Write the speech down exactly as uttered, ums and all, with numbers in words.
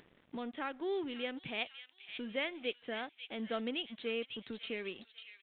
Montagu William Pett, Suzanne Victor, and Dominic J. Putucherry.